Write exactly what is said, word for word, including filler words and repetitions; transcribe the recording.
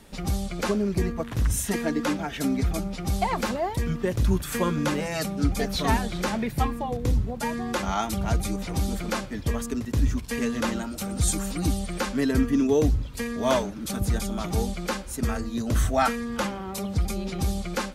Quand on me pas cinq ans depuis pas jamais femme. Eh vrai? On fait toute femme net, on fait ça. Mais femme faut bon bagage. Ah, on dit femme, femme appelle parce que me dit toujours père mais là mon femme souffrir. Mais là me vinn wow, wow, me sentir ça marrant, c'est marié une fois.